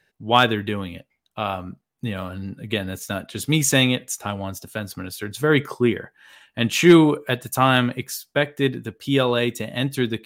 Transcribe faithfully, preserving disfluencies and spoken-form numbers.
why they're doing it. Um, you know, and again, that's not just me saying it. It's Taiwan's defense minister. It's very clear. And Chu at the time expected the P L A to enter the